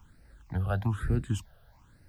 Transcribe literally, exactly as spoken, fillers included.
Le radeau flotte jusqu'au